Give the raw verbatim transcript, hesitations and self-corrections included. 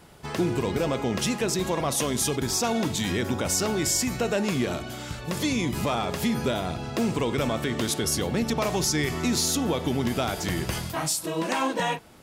Um programa com dicas e informações sobre saúde, educação e cidadania. Viva a Vida! Um programa feito especialmente para você e sua comunidade. Pastoral da